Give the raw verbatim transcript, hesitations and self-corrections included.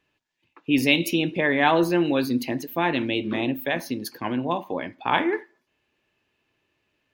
His anti-imperialism was intensified and made manifest in his Commonwealth or Empire?